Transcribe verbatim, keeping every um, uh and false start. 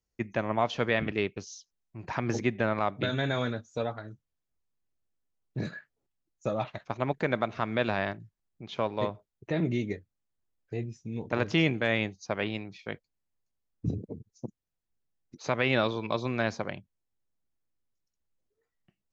جدا. انا ما اعرفش هو بيعمل ايه، بس متحمس جدا العب بيها. بامانه وانا الصراحه يعني. صراحه. فاحنا ممكن نبقى نحملها يعني، ان شاء الله. كام جيجا؟ هي دي النقطه بس. ثلاثين باين سبعين مش فاكر. سبعين اظن، اظن إن هي سبعين.